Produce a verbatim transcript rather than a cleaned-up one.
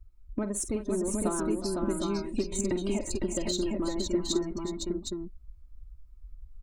Whether speaking or silence, the Jew fixed and kept possession of my attention.